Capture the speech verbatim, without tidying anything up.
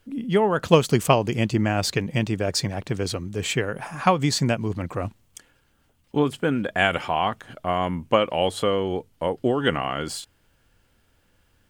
Your work closely followed the anti-mask and anti-vaccine activism this year. How have you seen that movement grow? Well, it's been ad hoc, um, but also uh, organized.